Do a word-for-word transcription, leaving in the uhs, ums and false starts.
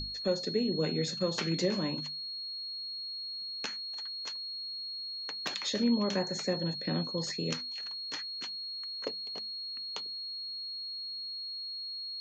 supposed to be, what you're supposed to be doing. Show me more about the Seven of Pentacles here.